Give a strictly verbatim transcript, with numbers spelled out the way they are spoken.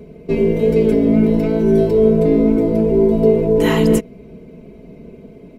Dert.